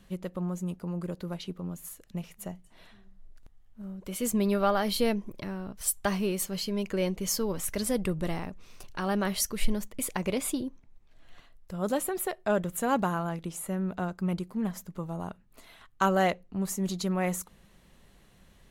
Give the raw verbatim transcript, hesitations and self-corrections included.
Můžete pomoct někomu, kdo tu vaši pomoc nechce. Ty jsi zmiňovala, že vztahy s vašimi klienty jsou skrze dobré, ale máš zkušenost i s agresí? Tohle jsem se docela bála, když jsem k medikům nastupovala. Ale musím říct, že moje